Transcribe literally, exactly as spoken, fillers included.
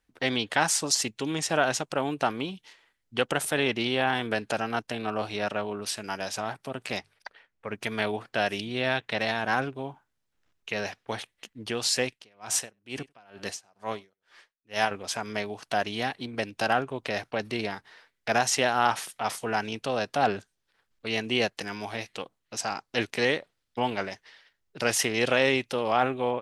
En mi caso, si tú me hicieras esa pregunta a mí, yo preferiría inventar una tecnología revolucionaria. ¿Sabes por qué? Porque me gustaría crear algo que después yo sé que va a servir para el desarrollo de algo. O sea, me gustaría inventar algo que después diga, gracias a, f- a fulanito de tal, hoy en día tenemos esto. O sea, el que, póngale, recibir rédito o algo